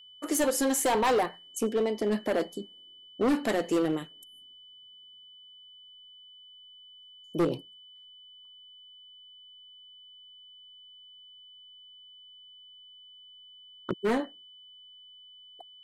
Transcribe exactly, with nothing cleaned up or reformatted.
porque esa persona sea mala, simplemente no es para ti. No es para ti nada más. Dime. ¿Ya?